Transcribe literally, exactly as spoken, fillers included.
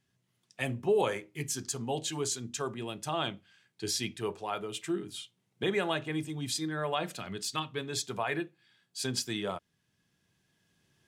And boy, it's a tumultuous and turbulent time to seek to apply those truths. Maybe unlike anything we've seen in our lifetime. It's not been this divided since the uh,